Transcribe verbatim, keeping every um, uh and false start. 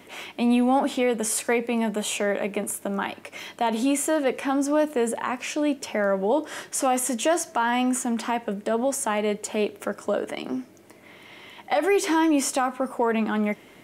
and you won't hear the scraping of the shirt against the mic. The adhesive it comes with is actually terrible, so I suggest buying some type of double-sided tape for clothing. Every time you stop recording on your